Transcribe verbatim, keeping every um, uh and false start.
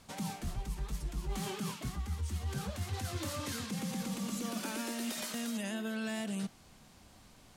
So I am never letting